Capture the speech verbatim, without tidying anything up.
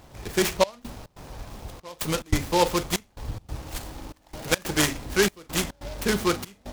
The fish pond, approximately four foot deep, meant to be three foot deep, two foot deep,